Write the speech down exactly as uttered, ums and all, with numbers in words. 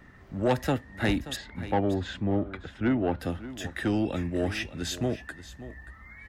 Water pipes bubble smoke through water to cool and wash the smoke.